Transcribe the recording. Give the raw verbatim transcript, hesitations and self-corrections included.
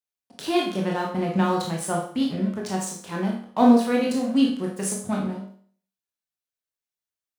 "Can't give it up and acknowledge myself beaten," protested Kenneth, almost ready to weep with disappointment.